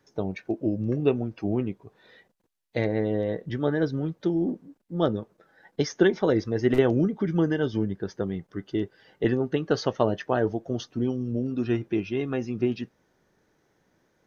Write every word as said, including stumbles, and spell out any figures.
questão, tipo, o mundo é muito único, é, de maneiras muito... Mano, é estranho falar isso, mas ele é único de maneiras únicas também, porque ele não tenta só falar, tipo, ah, eu vou construir um mundo de R P G, mas em vez de